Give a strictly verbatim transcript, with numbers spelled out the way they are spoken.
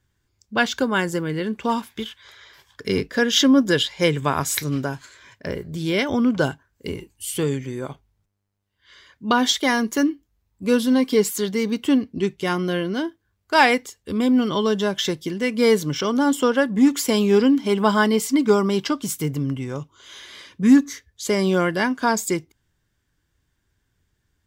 başka malzemelerin tuhaf bir e, karışımıdır helva aslında e, diye onu da e, söylüyor. Başkentin gözüne kestirdiği bütün dükkanlarını gayet memnun olacak şekilde gezmiş. Ondan sonra Büyük Senyör'ün helvahanesini görmeyi çok istedim diyor. Büyük Senyör'den kastettiği